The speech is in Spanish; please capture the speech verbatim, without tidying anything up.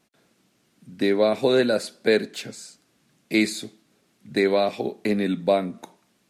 Debajo de las perchas, eso, debajo en el banco.